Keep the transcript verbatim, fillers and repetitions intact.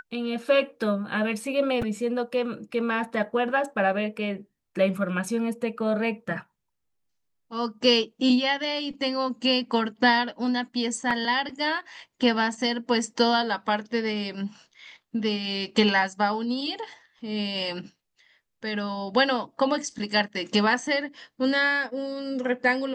En efecto, a ver, sígueme diciendo qué, qué más te acuerdas para ver que la información esté correcta. Ok, y ya de ahí tengo que cortar una pieza larga que va a ser pues toda la parte de, de que las va a unir. eh, pero bueno, ¿cómo explicarte? Que va a ser una, un rectángulo